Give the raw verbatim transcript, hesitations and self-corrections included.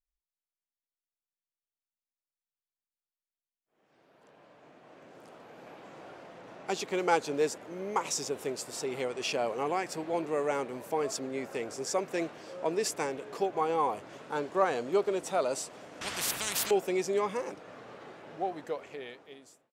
As you can imagine, there's masses of things to see here at the show, and I like to wander around and find some new things. And something on this stand caught my eye. And Graham, you're going to tell us what this very small thing is in your hand. What we've got here is